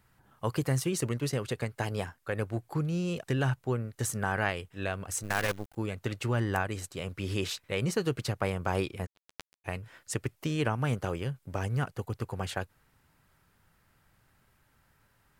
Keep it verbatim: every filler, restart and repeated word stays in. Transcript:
Okey Tan Sri, sebelum tu saya ucapkan tahniah kerana buku ni telah pun tersenarai dalam senarai buku yang terjual laris di M P H. Dan ini satu pencapaian yang baik ya. Kan? Seperti ramai yang tahu ya, banyak tokoh-tokoh masyarakat